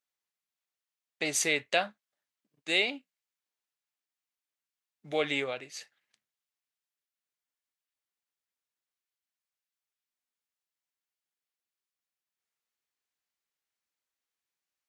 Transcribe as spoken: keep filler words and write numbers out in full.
peseta de bolívares.